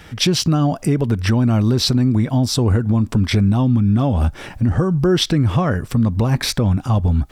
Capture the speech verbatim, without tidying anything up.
Just now able to join our listening, we also heard one from Janelle Manoa and Her Bursting Heart from the Blackstone album.